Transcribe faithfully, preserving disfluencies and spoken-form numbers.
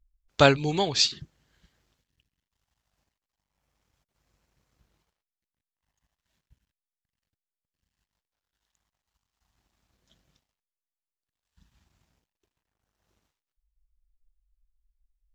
Pas le moment aussi.